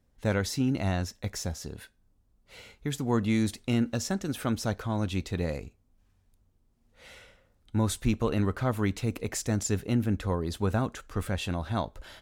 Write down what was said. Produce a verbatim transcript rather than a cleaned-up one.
that are seen as excessive. Here's the word used in a sentence from Psychology Today. Most people in recovery take extensive inventories without professional help.